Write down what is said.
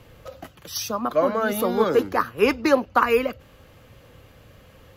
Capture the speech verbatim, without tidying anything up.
Chama a polícia, eu vou ter que arrebentar ele aqui.